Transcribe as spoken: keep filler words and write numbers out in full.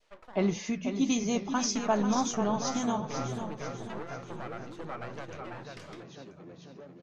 Elle fut utilisée principalement sous l'Ancien Empire.